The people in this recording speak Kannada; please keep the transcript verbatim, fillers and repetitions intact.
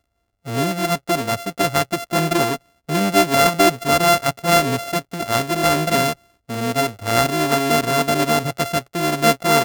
ನೀವಿವತ್ತು ಲಸಿಕೆ ಹಾಕಿಸ್ಕೊಂಡು ನಿಮಗೆ ಯಾವುದೇ ಜ್ವರ ಅಥವಾ ನಿಶ್ಶಕ್ತಿ ಆಗಿಲ್ಲ ಅಂದ್ರೆ ನಿಮಗೆ ಭಾರಿ ಒಳ್ಳೆ ರೋಗ ನಿರೋಧಕ ಶಕ್ತಿ ಇರಬೇಕು.